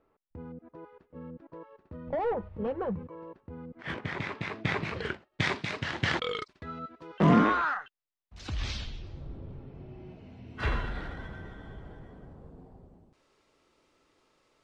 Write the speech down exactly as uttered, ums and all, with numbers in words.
Oh, lemon.